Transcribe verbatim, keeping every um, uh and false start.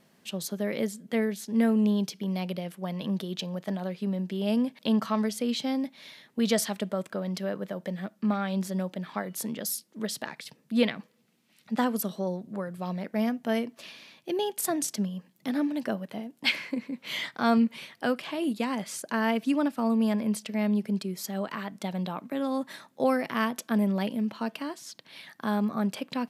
So there is there's no need to be negative when engaging with another human being in conversation. We just have to both go into it with open minds and open hearts and just respect, you know. That was a whole word vomit rant, but it made sense to me, and I'm going to go with it. um, okay, yes. Uh, if you want to follow me on Instagram, you can do so at devon dot riddle or at unenlightened podcast. Um, on TikTok